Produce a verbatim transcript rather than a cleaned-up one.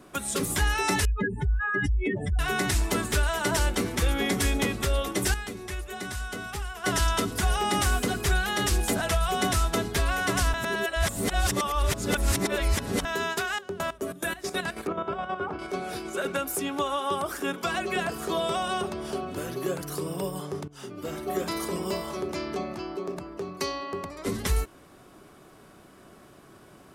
زدم سیم آخر برگرد خواه برگرد خواه برگرد خواه